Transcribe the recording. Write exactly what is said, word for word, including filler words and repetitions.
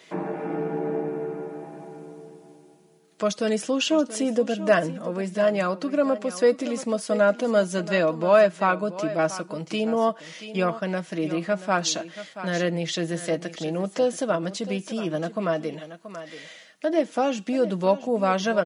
Poštovani slušaoci, dobar dan. Ovo izdanje Autograma posvetili smo sonatama za dve oboje, fagot i basso continuo Johana Friedricha Fascha. Narednih šezdesetak minuta sa vama će biti Ivana Komadina. Mada je Faš bio duboko uvažavan